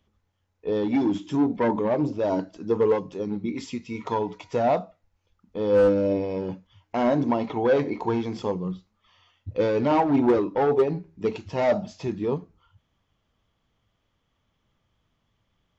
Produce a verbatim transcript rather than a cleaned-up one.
uh, use two programs that developed in B S U T called Kitab uh, and microwave equation solvers. Uh, now we will open the Kitab Studio.